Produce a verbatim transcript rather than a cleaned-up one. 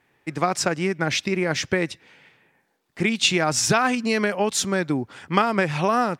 dvadsaťjeden, štyri až päť kričia, zahynieme od smedu, máme hlad,